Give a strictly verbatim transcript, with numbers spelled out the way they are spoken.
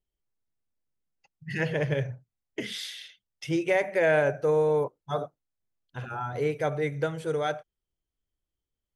ठीक है क- तो अब हाँ, एक अब एकदम शुरुआत